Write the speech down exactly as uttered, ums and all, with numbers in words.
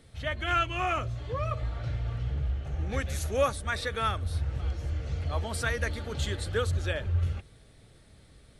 Chegamos! Com muito esforço, mas chegamos. Nós vamos sair daqui com o título, se Deus quiser.